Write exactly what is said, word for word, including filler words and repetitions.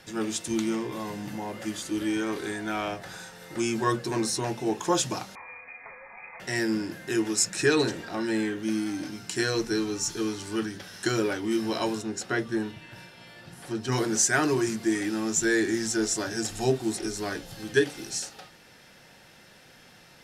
Record Studio, um, Mobb Deep Studio, and uh, we worked on a song called Crushbox, and it was killing. I mean, we, we killed. It was it was really good. Like we, I wasn't expecting for Jordan to sound the way he did. You know what I'm saying? He's just like, his vocals is like ridiculous.